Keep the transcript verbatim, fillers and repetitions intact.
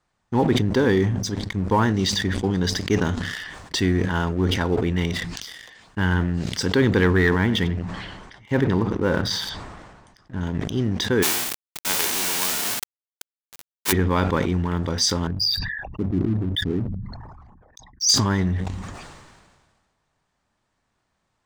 And what we can do is we can combine these two formulas together to uh, work out what we need. Um, so doing a bit of rearranging, having a look at this, um, N two we divide by N one on both sides would be equal to sine